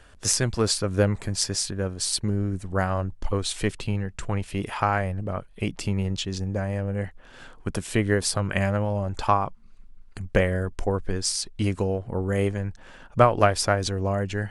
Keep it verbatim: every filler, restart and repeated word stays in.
The simplest of them consisted of a smooth, round post fifteen or twenty feet high and about eighteen inches in diameter, with the figure of some animal on top, a bear, porpoise, eagle, or raven, about life-size or larger.